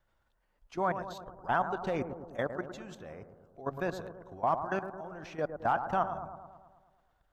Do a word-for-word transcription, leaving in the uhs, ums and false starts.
Join us around the table every Tuesday or visit cooperative ownership dot com